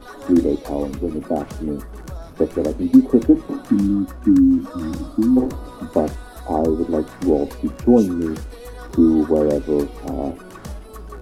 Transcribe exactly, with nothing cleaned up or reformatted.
relay call and bring it back to me. Like I said, I can do cricket if you need to, but I would like you all to join me to wherever uh,